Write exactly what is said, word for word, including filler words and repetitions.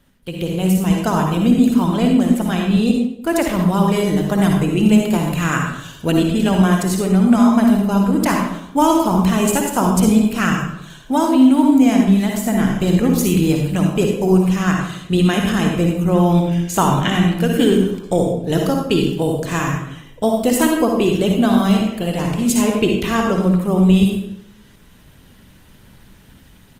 เด็กๆในสมัยก่อนเนี่ยไม่มีของเล่นเหมือนสมัยนี้ก็จะทำว่าวเล่นแล้วก็นำไปวิ่งเล่นกันค่ะวันนี้พี่เรามาจะชวนน้องๆมาทำความรู้จักว่าวของไทยสักสองชนิดค่ะว่าววิงนุ่มเนี่ยมีลักษณะเป็นรูปสี่เหลี่ยมขนมเปียกปูนค่ะมีไม้ไผ่เป็นโครงสองอันก็คืออกแล้วก็ปีกอกค่ะอกจะสั้นกว่าปีกเล็กน้อยกระดาษที่ใช้ปิดทาบลงบนโครงนี้